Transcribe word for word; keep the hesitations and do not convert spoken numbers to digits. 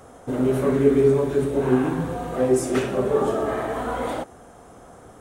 Na minha família mesmo não teve como ir a esse tratamento.